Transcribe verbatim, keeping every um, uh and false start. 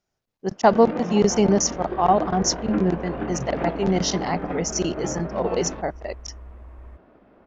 The trouble with using this for all on-screen movement is that recognition accuracy isn't always perfect.